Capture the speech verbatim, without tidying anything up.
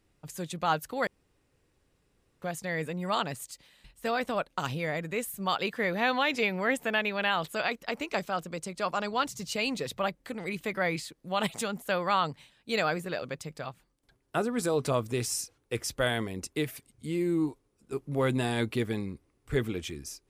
of such a bad score. Questionnaires, and you're honest. So I thought, ah, here, out of this motley crew, how am I doing worse than anyone else? So I, I think I felt a bit ticked off, and I wanted to change it, but I couldn't really figure out what I'd done so wrong. You know, I was a little bit ticked off. As a result of this experiment, if you were now given privileges,